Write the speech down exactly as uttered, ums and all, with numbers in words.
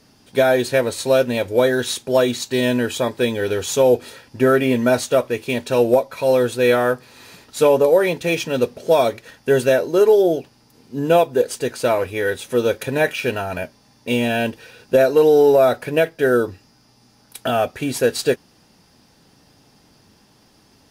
guys have a sled and they have wires spliced in or something, or they're so dirty and messed up they can't tell what colors they are. So the orientation of the plug, there's that little nub that sticks out here. It's for the connection on it, and that little uh, connector uh, piece that sticks